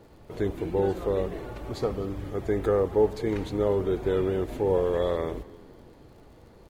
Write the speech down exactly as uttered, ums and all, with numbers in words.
I think for both, uh, what's up, man? I think uh, both teams know that they're in for uh,